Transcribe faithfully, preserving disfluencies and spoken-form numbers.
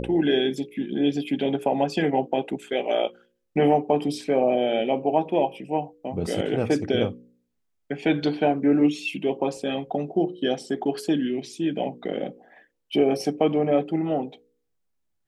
tous les, étu- les étudiants de pharmacie ne vont pas tout faire, euh, ne vont pas tous faire euh, laboratoire, tu vois. Bah, Donc, c'est euh, le clair, fait c'est clair. de, le fait de faire biologie, tu dois passer un concours qui est assez coursé lui aussi. Donc, euh, je- c'est pas donné à tout le monde.